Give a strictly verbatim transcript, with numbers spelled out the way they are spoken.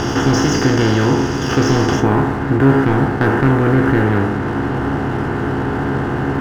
Francisque Gaillard, soixante-trois, Dauphin, à Saint-Bonnet-Prairie.